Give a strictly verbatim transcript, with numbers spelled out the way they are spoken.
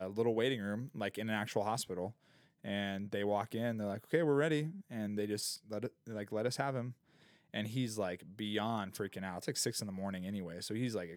a little waiting room, like in an actual hospital. And they walk in, they're like, okay, we're ready. And they just let it, like, let us have him. And he's like beyond freaking out. It's like six in the morning anyway. So he's like